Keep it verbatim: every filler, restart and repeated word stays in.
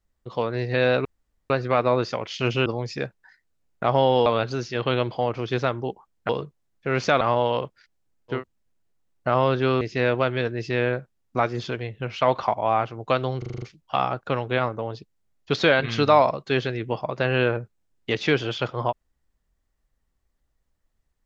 口那些乱七八糟的小吃吃的东西，然后晚自习会跟朋友出去散步，然后就是下来然后然后就那些外面的那些垃圾食品，就是烧烤啊、什么关东煮啊，各种各样的东西，就虽然知嗯。道对身体不好，但是也确实是很好。